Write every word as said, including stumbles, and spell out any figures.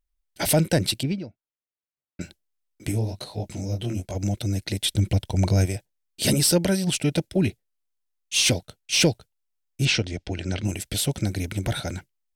А фонтанчики видел? Биолог хлопнул ладонью по обмотанной клетчатым платком голове. Я не сообразил, что это пули. Щелк, щелк. Еще две пули нырнули в песок на гребне бархана.